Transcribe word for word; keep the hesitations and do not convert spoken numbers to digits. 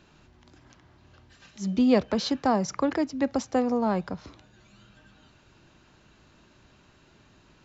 сбер посчитай сколько я тебе поставил лайков